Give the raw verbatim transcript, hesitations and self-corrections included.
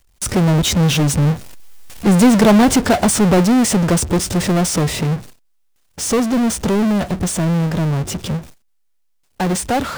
научной жизни. Здесь грамматика освободилась от господства философии. Создано стройное описание грамматики. Аристарх